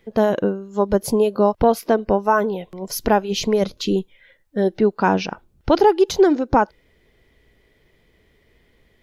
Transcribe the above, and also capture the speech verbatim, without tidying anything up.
te wobec niego postępowanie w sprawie śmierci piłkarza. Po tragicznym wypadku